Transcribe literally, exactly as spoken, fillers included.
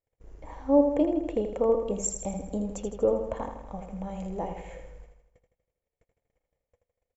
Helping people is an integral part of my life.